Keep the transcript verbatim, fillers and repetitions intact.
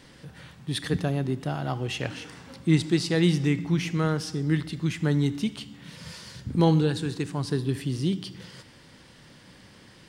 du secrétariat d'État à la recherche. Il est spécialiste des couches minces et multicouches magnétiques, membre de la Société française de physique.